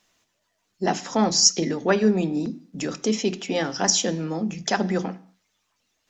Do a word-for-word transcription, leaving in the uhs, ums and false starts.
La France et le Royaume-Uni durent effectuer un rationnement du carburant.